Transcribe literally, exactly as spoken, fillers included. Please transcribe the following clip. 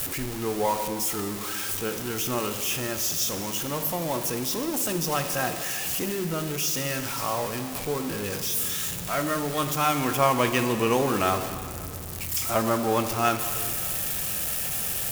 People go walking through, there's not a chance that someone's going to fall on things. Little things like that. You need to understand how important it is. I remember one time, we're talking about getting a little bit older now. I remember one time